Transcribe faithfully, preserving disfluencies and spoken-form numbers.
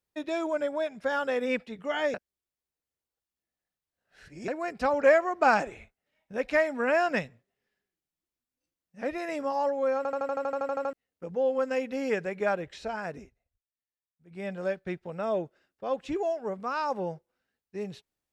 they do when they went and found that empty grave? They went and told everybody. They came running. They didn't even all the way up. But boy, when they did, they got excited. Began to let people know. Folks, you want revival, then